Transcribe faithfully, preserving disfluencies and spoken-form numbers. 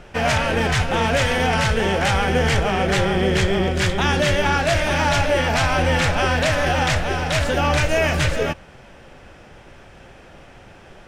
صدا بده.